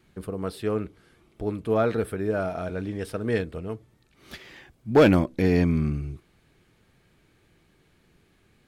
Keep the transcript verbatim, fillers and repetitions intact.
Información puntual referida a la línea Sarmiento, ¿no? Bueno, eh,